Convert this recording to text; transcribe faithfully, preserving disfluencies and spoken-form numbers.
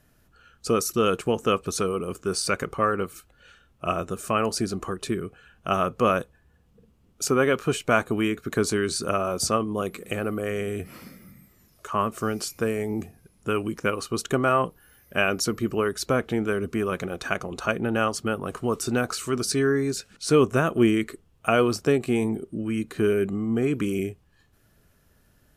So that's the twelfth episode of this second part of uh, the final season, part two. Uh, but so that got pushed back a week because there's uh, some like anime conference thing the week that was supposed to come out. And so people are expecting there to be like an Attack on Titan announcement, like what's next for the series. So that week, I was thinking we could maybe